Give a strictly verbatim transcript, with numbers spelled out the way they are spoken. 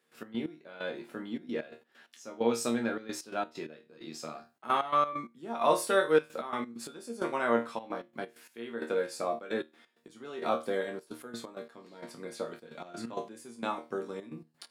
from you uh, from you yet. So what was something that really stood out to you that, that you saw? Um, yeah, I'll start with, um, so this isn't one I would call my, my favorite that I saw, but it is really up there, and it's the first one that comes to mind, so I'm going to start with it. Uh, it's mm-hmm. called This Is Not Berlin.